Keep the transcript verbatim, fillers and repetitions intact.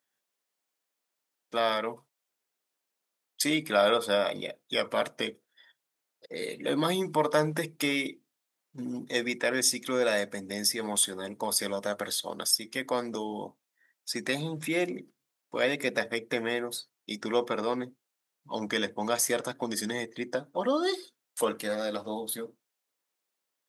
Claro, sí, claro, o sea, y, a- y aparte, eh, lo más importante es que mm, evitar el ciclo de la dependencia emocional con hacia la otra persona. Así que cuando, si te es infiel, puede que te afecte menos y tú lo perdones, aunque les pongas ciertas condiciones estrictas, o no de cualquiera de las dos opciones.